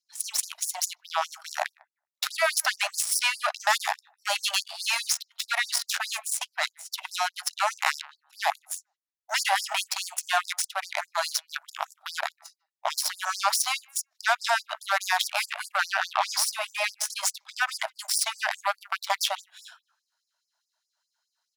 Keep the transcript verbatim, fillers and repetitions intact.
seems to be on the sector. Twitter is claiming Sue Meta, claiming it used Twitter's trade secrets to develop its own app, Threads. Meta maintains no its Twitter employees worked on Threads. Also in the lawsuits, Grubhub, DoorDash, and Uber are also suing agencies to determine consumer and worker protection